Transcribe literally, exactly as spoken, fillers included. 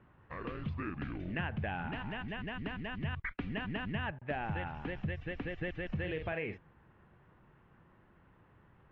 Nada, na, na, na, na, na, na, na, nada se, se, se, se, se, se, se le parece.